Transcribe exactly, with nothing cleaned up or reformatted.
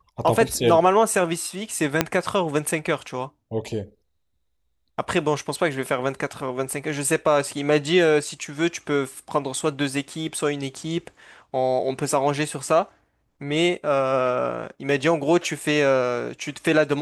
à En temps fait, partiel. normalement, un service civique, c'est vingt-quatre heures ou vingt-cinq heures, tu vois. Ok. Après, bon, je pense pas que je vais faire vingt-quatre heures, vingt-cinq heures. Je sais pas. Il m'a dit, euh, si tu veux, tu peux f- prendre soit deux équipes, soit une équipe. On, on peut s'arranger sur ça. Mais euh, il m'a dit, en gros, tu fais, euh, tu te fais la demande.